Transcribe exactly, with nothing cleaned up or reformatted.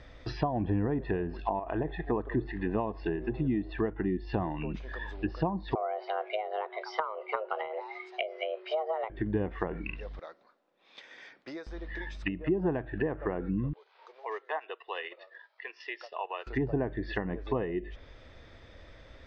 Sound generators are electrical acoustic devices that are used to reproduce sound. The sound source of a piezoelectric sound component is the piezoelectric diaphragm. The piezoelectric diaphragm, or a bender plate, consists of a piezoelectric ceramic plate